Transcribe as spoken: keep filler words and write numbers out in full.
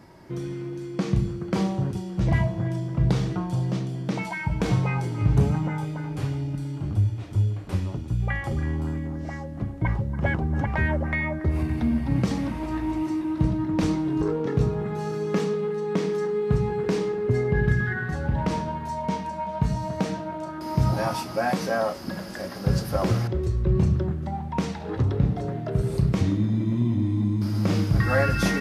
Now she backs out and commits a felony. Granted, she